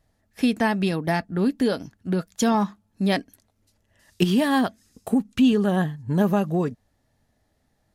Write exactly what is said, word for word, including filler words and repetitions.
Khi ta biểu đạt đối tượng được cho, nhận. Я купила новогодний.